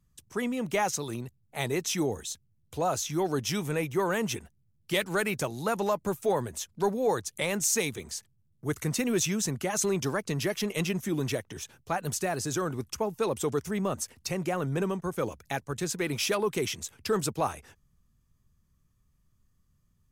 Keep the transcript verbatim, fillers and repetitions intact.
premium gasoline, and it's yours. Plus, you'll rejuvenate your engine. Get ready to level up performance, rewards, and savings. With continuous use in gasoline direct injection engine fuel injectors, Platinum status is earned with twelve fill-ups over three months, ten gallon minimum per fill-up at participating Shell locations. Terms apply.